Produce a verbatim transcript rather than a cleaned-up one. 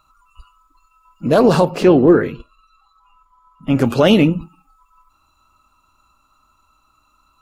That'll help kill worry and complaining.